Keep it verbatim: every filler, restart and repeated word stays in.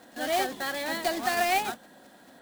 चलता रहे चलता रहे